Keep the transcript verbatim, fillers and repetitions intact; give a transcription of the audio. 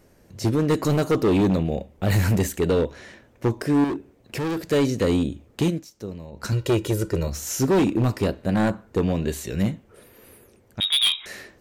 自分でこんなことを言うのもあれなんですけど、僕、協力隊時代、現地との関係築くのすごいうまくやったなって思うんですよね。